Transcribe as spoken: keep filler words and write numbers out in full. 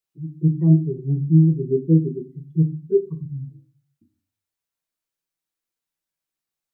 ils comprennent au grand jour des méthodes d'écriture peu ordinaires.